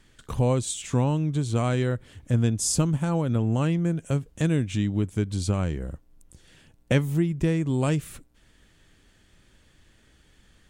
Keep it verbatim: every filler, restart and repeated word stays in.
cause strong desire, and then somehow an alignment of energy with the desire. Everyday life